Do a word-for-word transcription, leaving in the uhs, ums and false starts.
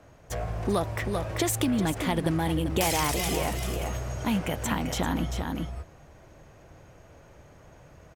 Look, look, just give me just my cut of the money and get out of here. I ain't got time, Johnny, Johnny.